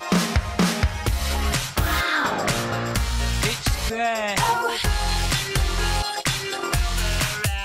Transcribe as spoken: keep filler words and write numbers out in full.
It's there.